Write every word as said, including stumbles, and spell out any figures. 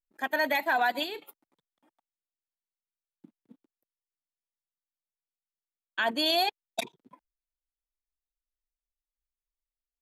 খাতাটা দেখাও আদিপ। আদিপ